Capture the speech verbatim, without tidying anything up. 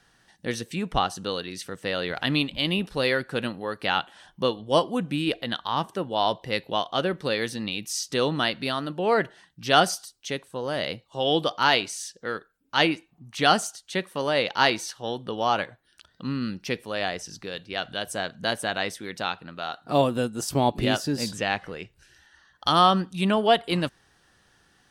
There's a few possibilities for failure. I mean, any player couldn't work out, but what would be an off-the-wall pick while other players in need still might be on the board? Just Chick-fil-A, hold ice, or I just Chick-fil-A, ice, hold the water. Mmm, Chick-fil-A ice is good. Yep, that's that that's that ice we were talking about. Oh, the, the small pieces? Yep, exactly. Um, you know what? In the